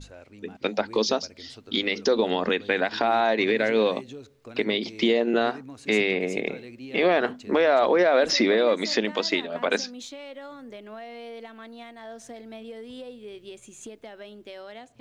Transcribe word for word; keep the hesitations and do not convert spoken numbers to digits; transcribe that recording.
tantas cosas, y necesito como re- relajar y ver algo que me distienda. eh, y bueno, voy a, voy a ver si veo Misión Acá Imposible, me arranca parece. Semillero de nueve de la mañana a doce del mediodía y de diecisiete a veinte horas.